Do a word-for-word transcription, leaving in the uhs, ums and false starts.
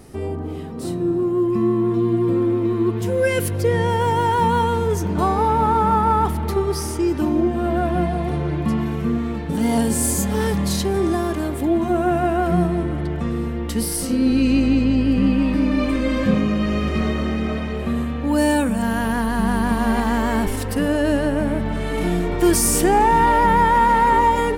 Two drifters off to see the world. There's such a lot of world to see. We're after the same